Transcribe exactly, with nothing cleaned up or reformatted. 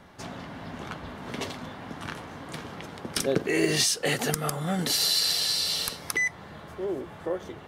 That is at the moment. Oh, crikey.